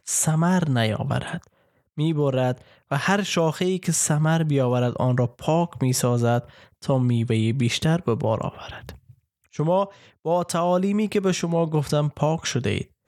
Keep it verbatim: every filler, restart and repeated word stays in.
ثمر نیاورد. می برد و هر شاخه‌ای که ثمر بیاورد آن را پاک می سازد تا میوه بیشتر به بار آورد. شما با تعالیمی که به شما گفتم پاک شده اید